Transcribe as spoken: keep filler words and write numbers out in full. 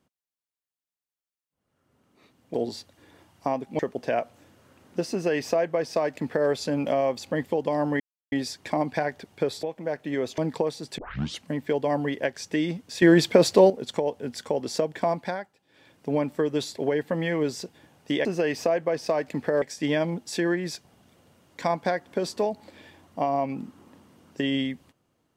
Uh, the triple tap. This is a side-by-side comparison of Springfield Armory's compact pistol. Welcome back to U S One closest to Springfield Armory X D series pistol. It's called it's called the subcompact. The one furthest away from you is the. This is a side-by-side comparison X D M series compact pistol. Um, the